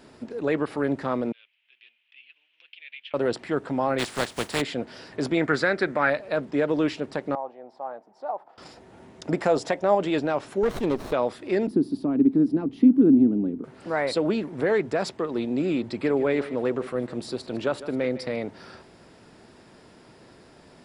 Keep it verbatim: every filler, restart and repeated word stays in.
labor for income and looking at each other as pure commodities for exploitation is being presented by the evolution of technology and science itself, because technology is now forcing itself into society because it's now cheaper than human labor. Right. So we very desperately need to get away from the labor for income system just to maintain